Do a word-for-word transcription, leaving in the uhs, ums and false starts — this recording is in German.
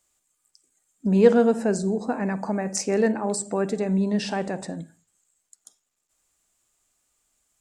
Mehrere Versuche einer kommerziellen Ausbeute der Mine scheiterten.